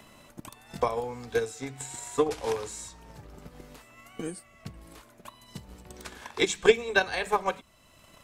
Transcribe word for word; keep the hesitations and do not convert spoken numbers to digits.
bauen. Der sieht so aus. Ich bringe ihn dann einfach mal